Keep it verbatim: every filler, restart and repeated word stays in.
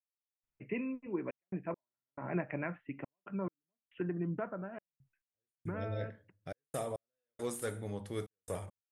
يقتلني ويبقى يعني طبعا انا كنفسي كمقنع اللي من امبابه مات. مات. انا عايز صعب عليا فوزك بمطوة صح.